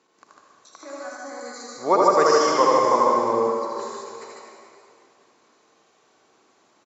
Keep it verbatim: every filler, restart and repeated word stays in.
Вот спасибо, помогло.